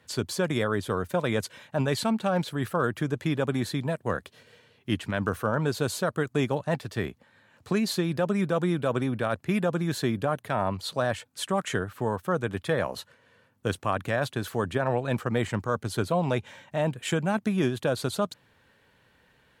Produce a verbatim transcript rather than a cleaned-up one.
subsidiaries or affiliates, and they sometimes refer to the P W C network. Each member firm is a separate legal entity. Please see w w w dot p w c dot com slash structure for further details. This podcast is for general information purposes only and should not be used as a substitute.